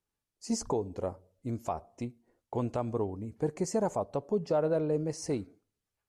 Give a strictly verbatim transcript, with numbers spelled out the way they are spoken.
Si scontra, infatti, con Tambroni perché si era fatto appoggiare dall'M S I.